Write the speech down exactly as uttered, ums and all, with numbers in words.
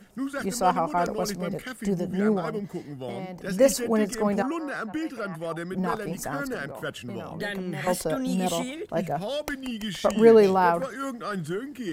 You saw how hard it was for me to do the new one. And this, when it's going down, not being sounds going to go, you know, like a metal to metal, like a, but really loud.